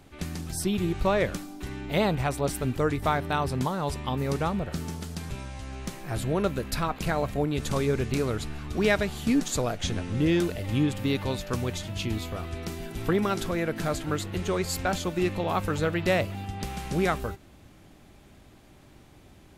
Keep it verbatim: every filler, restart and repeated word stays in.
C D player, and has less than thirty-five thousand miles on the odometer. As one of the top California Toyota dealers, we have a huge selection of new and used vehicles from which to choose from. Fremont Toyota customers enjoy special vehicle offers every day. We offer